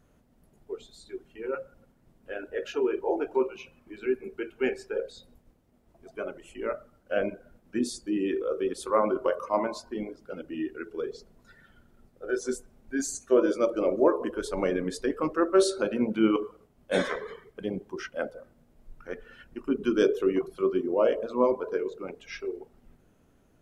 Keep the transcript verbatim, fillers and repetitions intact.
of course, is still here. And actually, all the code which is written between steps is going to be here. And this, the, uh, the surrounded by comments thing is going to be replaced. Uh, this, is, this code is not going to work because I made a mistake on purpose. I didn't do enter. I didn't push enter. Okay? You could do that through, you, through the U I as well, but I was going to show